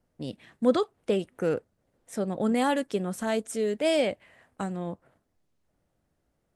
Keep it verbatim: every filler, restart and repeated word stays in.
に戻っていく、その尾根歩きの最中で、あの